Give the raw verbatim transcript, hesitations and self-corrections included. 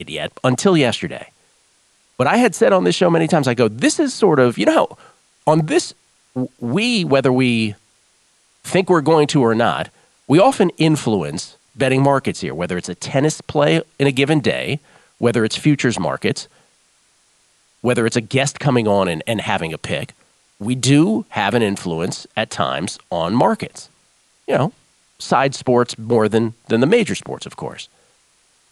yet until yesterday. But I had said on this show many times, I go, this is sort of, you know how on this, we, whether we think we're going to or not, we often influence betting markets here, whether it's a tennis play in a given day, whether it's futures markets, whether it's a guest coming on and, and having a pick. We do have an influence at times on markets. You know, side sports more than, than the major sports, of course.